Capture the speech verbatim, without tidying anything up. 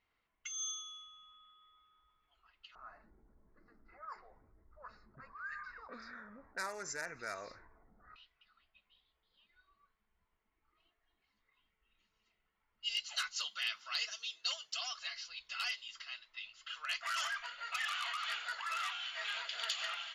How was that about? It's not so bad, right? I mean, no dogs actually die in these kind of things, correct?